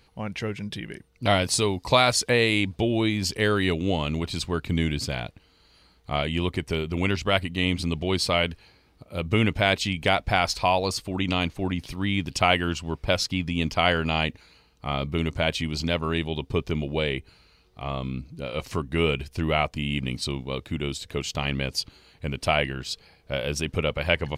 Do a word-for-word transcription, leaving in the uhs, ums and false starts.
on Trojan T V. All right, so Class A boys Area one, which is where Canute is at. Uh, you look at the, the winners bracket games on the boys' side. Uh, Boone Apache got past Hollis forty-nine forty-three. The Tigers were pesky the entire night. Uh, Boone Apache was never able to put them away um, uh, for good throughout the evening. So uh, kudos to Coach Steinmetz and the Tigers uh, as they put up a heck of a